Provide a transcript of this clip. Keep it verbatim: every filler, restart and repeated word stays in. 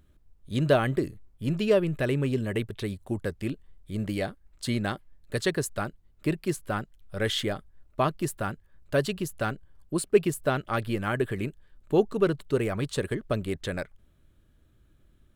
இந்த ஆண்டு இந்தியாவின் தலைமையில் நடைபெற்ற இக்கூட்டத்தில் இந்தியா, சீனா, Kazakhstan, Kyrgyzstan, Russia, Pakistan, Tajikistan, Uzbekistan ஆகிய நாடுகளின் போக்குவரத்துத் துறை அமைச்சர்கள் பங்கேற்றனர்.